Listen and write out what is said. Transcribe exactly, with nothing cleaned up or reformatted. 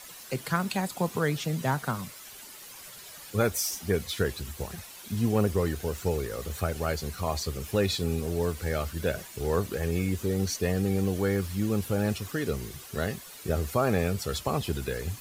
at comcast corporation dot com. Let's get straight to the point. You want to grow your portfolio to fight rising costs of inflation or pay off your debt or anything standing in the way of you and financial freedom, right? Yahoo Finance, our sponsor today,